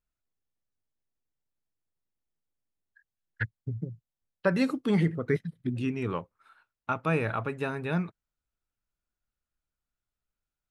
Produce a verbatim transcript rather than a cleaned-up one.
Tadi aku punya hipotesis begini loh. Apa ya? Apa jangan-jangan